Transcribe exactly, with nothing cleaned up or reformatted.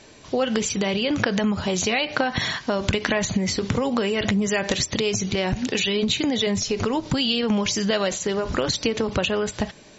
Ольга Сидоренко, домохозяйка, прекрасная супруга и организатор встреч для женщин и женских групп. И ей вы можете задавать свои вопросы. Для этого, пожалуйста,